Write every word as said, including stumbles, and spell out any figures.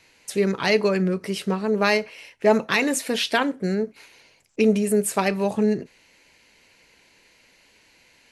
wir im Allgäu möglich machen, weil wir haben eines verstanden in diesen zwei Wochen.